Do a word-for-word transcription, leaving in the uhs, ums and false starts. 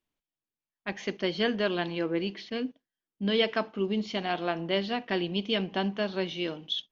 Excepte Gelderland i Overijssel, no hi ha cap província neerlandesa que limiti amb tantes regions.